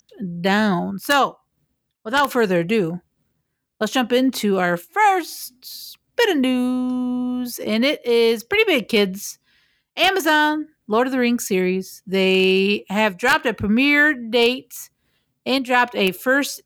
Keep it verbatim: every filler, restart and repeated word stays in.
down. So, without further ado, let's jump into our first bit of news, and it is pretty big, kids. Amazon Lord of the Rings series. They have dropped a premiere date and dropped a first